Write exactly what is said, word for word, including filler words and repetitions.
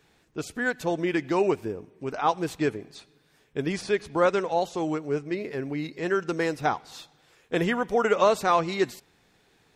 The Spirit told me to go with them without misgivings. And these six brethren also went with me, and we entered the man's house. And he reported to us how he had